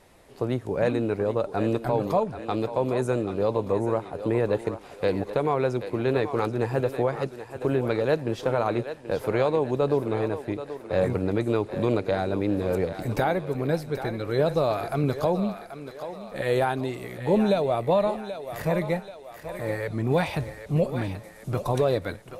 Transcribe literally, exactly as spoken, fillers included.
دي وقال ان الرياضه امن قومي. امن قومي اذا الرياضه ضروره حتميه داخل المجتمع، ولازم كلنا يكون عندنا هدف واحد في كل المجالات بنشتغل عليه في الرياضه، وده دورنا هنا في برنامجنا ودورنا كاعلاميين رياضيين. انت عارف بمناسبه ان الرياضه امن قومي، يعني جمله وعباره خارجه من واحد مؤمن بقضايا بلده.